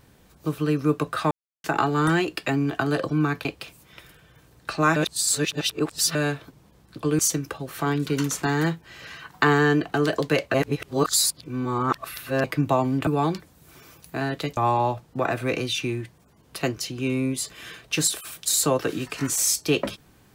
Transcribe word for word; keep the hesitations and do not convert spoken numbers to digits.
lovely rubber cord that I like, and a little magic clasp. It's uh, glue simple findings there, and a little bit of looks I can bond on, uh, or whatever it is you tend to use, just so that you can stick